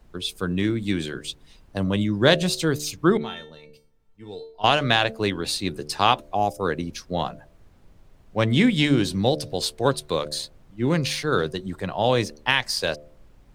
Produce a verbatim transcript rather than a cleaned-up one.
for new users. And when you register through MyLink, you will automatically receive the top offer at each one. When you use multiple sports books, you ensure that you can always access